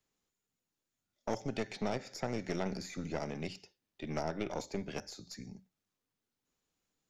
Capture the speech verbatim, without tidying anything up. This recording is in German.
Auch mit der Kneifzange gelang es Juliane nicht, den Nagel aus dem Brett zu ziehen.